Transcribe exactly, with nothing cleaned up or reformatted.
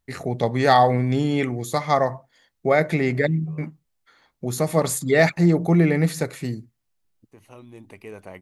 تاريخ وطبيعة ونيل وصحراء وأكل يجنن وسفر سياحي وكل اللي نفسك فيه. تفهمني انت كده